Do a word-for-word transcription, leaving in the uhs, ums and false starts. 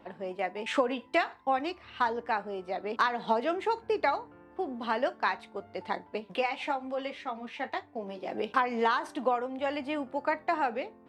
হয়ে যাবে, শরীরটা অনেক হালকা হয়ে যাবে আর হজম শক্তিটাও খুব ভালো কাজ করতে থাকবে, গ্যাস অম্বলের সমস্যাটা কমে যাবে। আর লাস্ট গরম জলে যে উপকারটা হবে